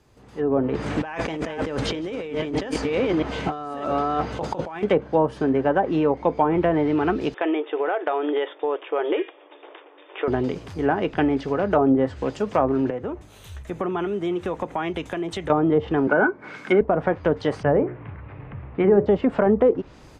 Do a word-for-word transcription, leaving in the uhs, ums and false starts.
ఇదిగోండి బ్యాక్ ఎంత అయితే వచ్చింది ఎయిట్ ఇంచెస్, ఒక్క పాయింట్ ఎక్కువ వస్తుంది కదా, ఈ ఒక్క పాయింట్ అనేది మనం ఇక్కడి నుంచి కూడా డౌన్ చేసుకోవచ్చు అండి. చూడండి ఇలా ఇక్కడి నుంచి కూడా డౌన్ చేసుకోవచ్చు, ప్రాబ్లం లేదు. ఇప్పుడు మనం దీనికి ఒక పాయింట్ ఇక్కడి నుంచి డౌన్ చేసినాం కదా, ఇది పర్ఫెక్ట్ వచ్చేస్తుంది. ఇది వచ్చేసి ఫ్రంట్